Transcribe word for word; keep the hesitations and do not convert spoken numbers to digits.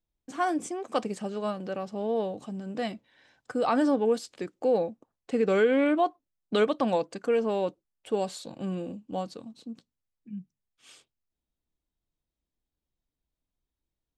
사는 친구가 되게 자주 가는 데라서 갔는데 그 안에서 먹을 수도 있고 되게 넓었 넓었던 것 같아. 그래서 좋았어. 응, 맞아. 진짜. 응.